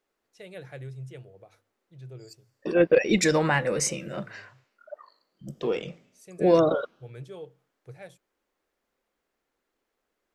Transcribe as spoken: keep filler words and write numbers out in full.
现在应该还流行建模吧，一直都流行。对对对，一直都蛮流行的。嗯，对，现在我我们就不太